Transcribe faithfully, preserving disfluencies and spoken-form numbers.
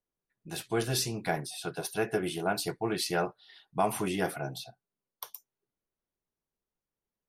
Després de cinc anys sota estreta vigilància policial, van fugir a França.